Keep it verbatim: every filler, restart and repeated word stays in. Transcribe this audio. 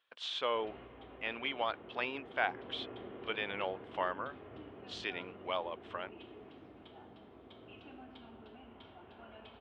So, and we want plain facts put in an old farmer sitting well up front.